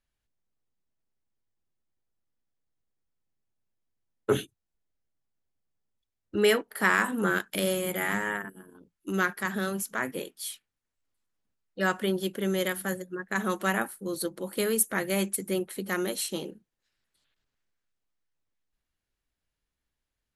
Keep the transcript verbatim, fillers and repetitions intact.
Meu karma era macarrão e espaguete. Eu aprendi primeiro a fazer macarrão parafuso, porque o espaguete você tem que ficar mexendo.